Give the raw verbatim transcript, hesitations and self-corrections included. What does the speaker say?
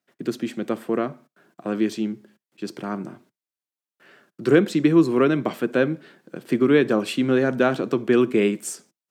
Je to spíš metafora, ale věřím, že správná. V druhém příběhu s Warrenem Buffettem figuruje další miliardář, a to Bill Gates.